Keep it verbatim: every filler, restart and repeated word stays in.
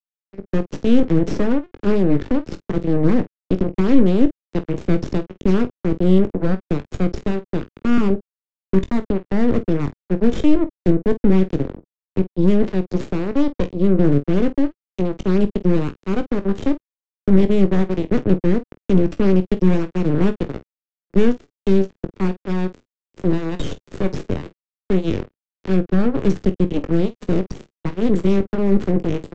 Okay, also, all your efforts are being worked. You can find me at my Substack account for being worked at substack dot com. I'm talking all about publishing and book marketing. If you have decided that you want to write a book and you're trying to figure out how to publish it, or maybe you've already written a book and you're trying to figure out how to market it, this is the podcast slash Substack for you. Our goal is to give you great tips by example and from case